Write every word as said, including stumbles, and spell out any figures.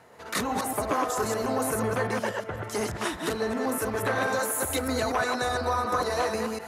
You know what's the pop, so you know what's me ready. Yeah, you know what's me ready. Just give me a wine and go on for your head.